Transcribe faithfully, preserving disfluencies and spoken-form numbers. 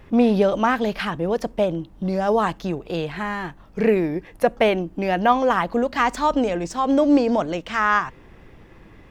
มีเยอะมากเลยค่ะไม่ว่าจะเป็นเนื้อวากิว เอ ห้า หรือจะเป็นเนื้อน่องลายคุณลูกค้าชอบเหนียวหรือชอบนุ่มมีหมดเลยค่ะ